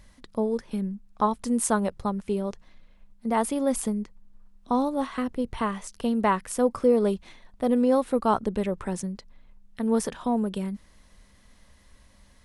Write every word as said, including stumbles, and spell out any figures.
old hymn often sung at Plumfield, and as he listened, all the happy past came back so clearly that Emil forgot the bitter present, and was at home again.